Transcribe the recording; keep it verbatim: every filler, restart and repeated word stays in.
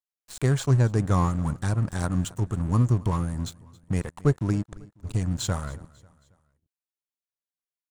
Scarcely had they gone when Adam Adams opened one of the blinds, made a quick leap, and came inside.